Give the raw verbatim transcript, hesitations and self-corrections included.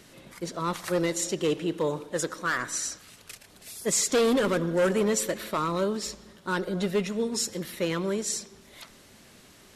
is off limits to gay people as a class. The stain of unworthiness that follows on individuals and families